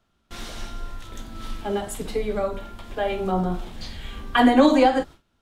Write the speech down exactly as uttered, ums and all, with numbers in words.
And that's the two-year-old playing mama. And then all the other